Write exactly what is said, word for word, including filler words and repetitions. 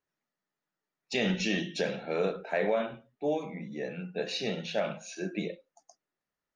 建置整合台湾多语言的线上词典